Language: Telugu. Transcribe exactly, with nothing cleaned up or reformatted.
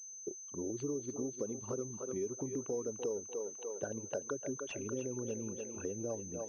రోజు రోజుకు పని భారం పేరుకుంటూ పోవడంతో దానికి తగ్గట్టు చేయలేనేమోనని భయంగా ఉంది.